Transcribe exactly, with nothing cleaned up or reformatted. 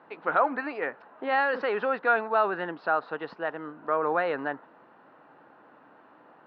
for home, didn't you? Yeah, I say he was always going well within himself, so I just let him roll away, and then